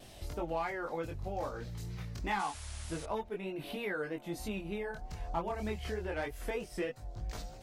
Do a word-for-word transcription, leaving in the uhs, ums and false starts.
the wire or the cord. Now, this opening here that you see here, I want to make sure that I face it